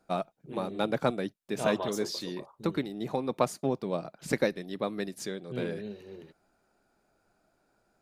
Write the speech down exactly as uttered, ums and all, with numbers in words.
が、まあ、なんだかんだ言って最強ですし、特に日本のパスポートは世界でにばんめに強いので、